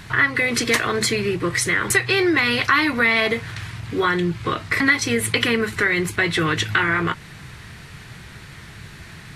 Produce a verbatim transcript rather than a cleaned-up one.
I'm going to get on to the books now. So in May, I read one book, and that is A Game of Thrones by George R R. Martin.